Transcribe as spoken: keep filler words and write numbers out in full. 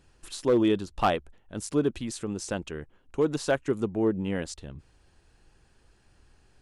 slowly at his pipe and slid a piece from the center toward the sector of the board nearest him.